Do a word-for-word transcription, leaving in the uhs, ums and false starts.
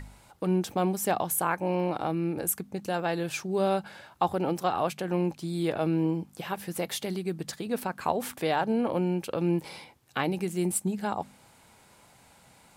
Und man muss ja auch sagen, ähm, es gibt mittlerweile Schuhe, auch in unserer Ausstellung, die ähm, ja für sechsstellige Beträge verkauft werden. Und ähm, einige sehen Sneaker auch